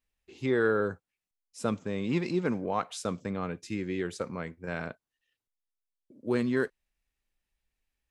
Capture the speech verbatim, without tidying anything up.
hear something, even even watch something on a T V or something like that, when you're